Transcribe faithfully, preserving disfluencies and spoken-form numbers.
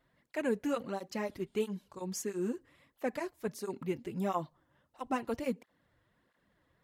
Các đối tượng là chai thủy tinh, gốm sứ và các vật dụng điện tử nhỏ. Hoặc bạn có thể